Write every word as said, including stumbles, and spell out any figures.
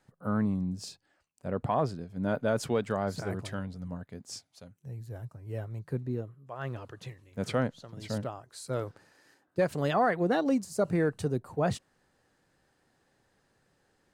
earnings that are positive, and that that's what drives exactly. the returns in the markets. So exactly, yeah. I mean, could be a buying opportunity. That's for right. Some of that's these right. stocks. So definitely. All right. Well, that leads us up here to the question.